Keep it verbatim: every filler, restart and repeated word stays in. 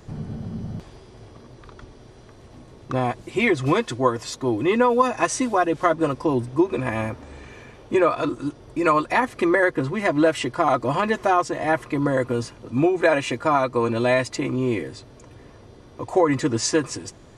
Now, here's Wentworth School. And you know what? I see why they're probably going to close Guggenheim. You know, uh, you know, African Americans, we have left Chicago. one hundred thousand African Americans moved out of Chicago in the last ten years, according to the census.